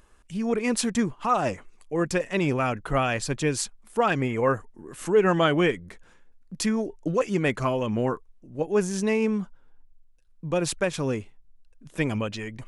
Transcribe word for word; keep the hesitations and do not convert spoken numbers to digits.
he would answer to "Hi," or to any loud cry such as "Fry me," or "Fritter my wig," to "What you may call him," or "What was his name?" but especially "Thingamajig."